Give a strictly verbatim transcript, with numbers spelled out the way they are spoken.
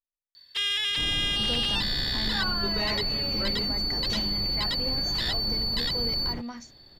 Dota a enemigos de barcaciones rápidas del grupo de armas